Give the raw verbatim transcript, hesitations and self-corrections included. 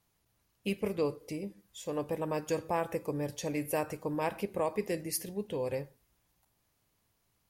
I prodotti sono per la maggior parte commercializzati con marchi propri del distributore.